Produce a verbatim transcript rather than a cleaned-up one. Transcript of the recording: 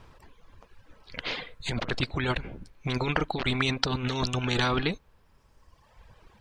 En particular, ningún recubrimiento no numerable